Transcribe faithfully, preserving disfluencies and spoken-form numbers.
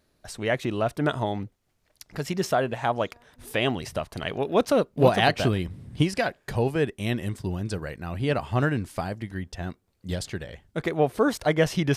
So we actually left him at home because he decided to have like family stuff tonight. What's a what's well? Actually, he's got COVID and influenza right now. He had a one hundred five degree temp yesterday. Okay, well, first I guess he decided